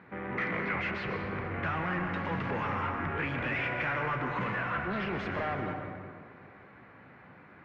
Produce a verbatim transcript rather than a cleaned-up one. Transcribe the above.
Možno ďalší slov. Talent od Boha. Príbeh Karola Duchoňa. Nežil správne.